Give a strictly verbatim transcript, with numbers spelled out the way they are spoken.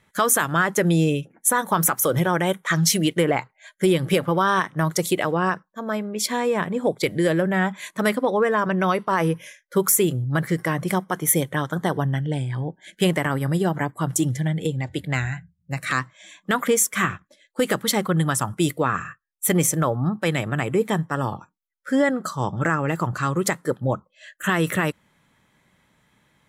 เขาสามารถจะมีสร้างความสับสนให้เราได้ทั้งชีวิตเลยแหละเพียงเพียงเพราะว่าน้องจะคิดเอาว่าทำไมไม่ใช่อ่ะนี่หกเจ็ดเดือนแล้วนะทำไมเขาบอกว่าเวลามันน้อยไปทุกสิ่งมันคือการที่เขาปฏิเสธเราตั้งแต่วันนั้นแล้วเพียงแต่เรายังไม่ยอมรับความจริงเท่านั้นเองนะปิ๊กนะนะคะน้องคริสค่ะคุยกับผู้ชายคนหนึ่งมาสองปีกว่าสนิทสนมไปไหนมาไหนด้วยกันตลอดเพื่อนของเราและของเขารู้จักเกือบหมดใครใคร